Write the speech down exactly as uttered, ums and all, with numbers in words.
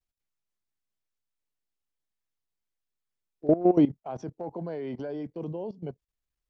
Uy, hace poco me vi Gladiator dos, me